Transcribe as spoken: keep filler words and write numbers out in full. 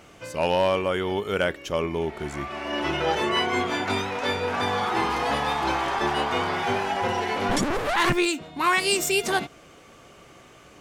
Szavall a jó öreg csalló közi. Harvey, ma megint szíthat!